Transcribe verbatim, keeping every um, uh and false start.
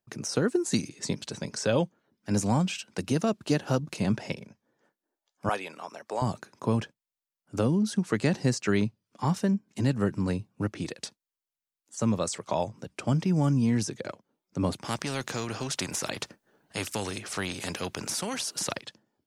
The Conservancy seems to think so, and has launched the Give Up GitHub campaign. Writing on their blog, quote, "Those who forget history often inadvertently repeat it. Some of us recall that twenty-one years ago, the most popular code hosting site, a fully free and open source site,